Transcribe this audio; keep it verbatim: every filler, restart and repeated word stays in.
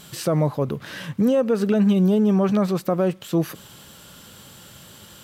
z samochodu. Nie, bezwzględnie nie, nie można zostawiać psów